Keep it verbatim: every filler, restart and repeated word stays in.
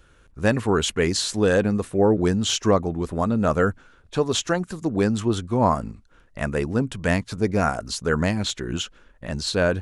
Then for a space Sled and the four winds struggled with one another, till the strength of the winds was gone, and they limped back to the gods, their masters, and said,